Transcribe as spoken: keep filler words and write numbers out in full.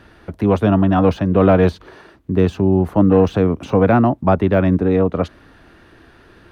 activos denominados en dólares de su fondo soberano. Va a tirar, entre otras